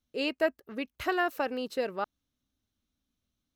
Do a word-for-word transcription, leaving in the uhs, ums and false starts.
एतत् विठ्ठल ऴर्निचर् वा?